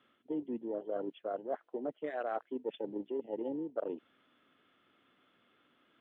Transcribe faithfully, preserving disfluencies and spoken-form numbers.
دی دو هزار و چوارده حکوومەتی عێراقی بەشەبوجەی هەرێمی بڕی.